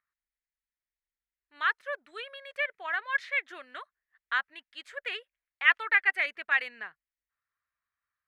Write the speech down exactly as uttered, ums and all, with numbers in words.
মাত্র দুই মিনিটের পরামর্শের জন্য আপনি কিছুতেই এত টাকা চাইতে পারেন না।